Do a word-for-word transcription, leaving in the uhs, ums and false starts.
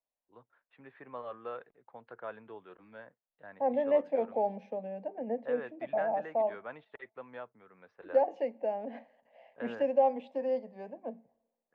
Şimdi firmalarla kontak halinde oluyorum ve yani Ha, iş bir network alabiliyorum. olmuş oluyor, değil mi? Network'ün Evet, de dilden bayağı dile sağ gidiyor. Ben hiç reklamını yapmıyorum mesela. Gerçekten mi? Evet. Müşteriden müşteriye gidiyor, değil mi?